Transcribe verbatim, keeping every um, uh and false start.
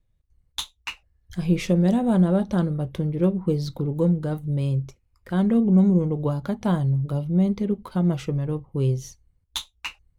Ahaishomero abaana bataano batungire obuhwezi kuruga omu gavumenti kandi ogu n'omurundi gwa kataano gavumenti erikuha amashomero obuhwezi.